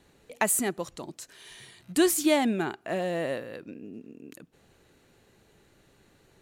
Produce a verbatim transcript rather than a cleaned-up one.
assez importante. Deuxième euh,